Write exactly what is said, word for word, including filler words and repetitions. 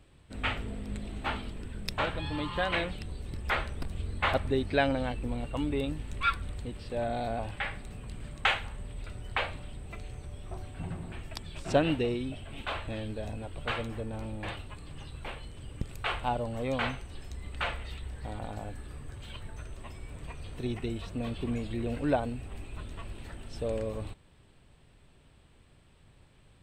Welcome to my channel. Update lang ng aking mga kambing. It's uh, Sunday and uh, napakaganda ng araw ngayon. uh, three days nang tumigil yung ulan, so